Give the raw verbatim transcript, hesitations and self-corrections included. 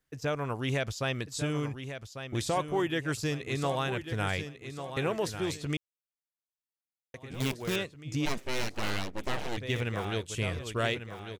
It's out on a rehab assignment it's soon. A rehab assignment we saw soon. Corey Dickerson in the lineup tonight. In the lineup it almost tonight. feels to me like you can't D F A a guy without really giving him a real chance, right?